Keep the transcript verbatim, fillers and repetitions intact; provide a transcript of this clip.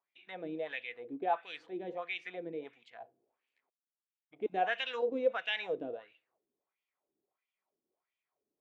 कितने महीने लगे थे, क्योंकि आपको हिस्ट्री का शौक है इसलिए मैंने ये पूछा, क्योंकि ज़्यादातर लोगों को ये पता नहीं होता भाई।